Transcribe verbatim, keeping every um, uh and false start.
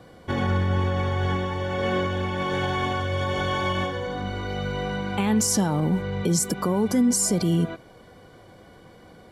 And so is the Golden City